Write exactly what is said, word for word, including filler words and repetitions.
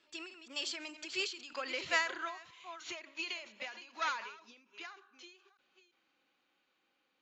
nei cementifici di Colleferro servirebbe adeguare gli impianti